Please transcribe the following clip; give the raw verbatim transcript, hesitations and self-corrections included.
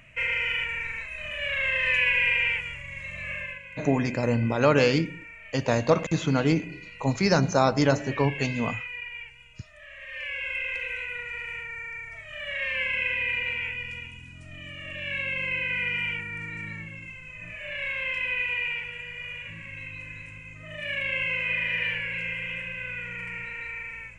Errepublikaren baloreei eta etorkizunari konfidantza adierazteko keinua.